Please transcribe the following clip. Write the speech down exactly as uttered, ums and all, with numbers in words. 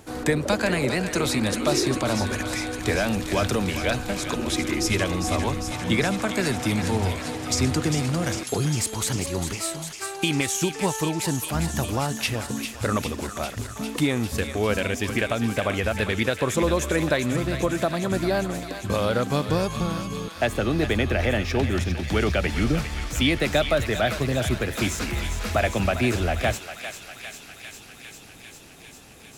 Te empacan ahí dentro sin espacio para moverte. Te dan cuatro migajas como si te hicieran un favor. Y gran parte del tiempo siento que me ignoran. Hoy mi esposa me dio un beso y me supo a Frozen Fanta Wild Cherry. Pero no puedo culparlo. ¿Quién se puede resistir a tanta variedad de bebidas por solo dos treinta y nueve por el tamaño mediano? ¿Hasta dónde penetra Head and Shoulders en tu cuero cabelludo? Siete capas debajo de la superficie para combatir la caspa.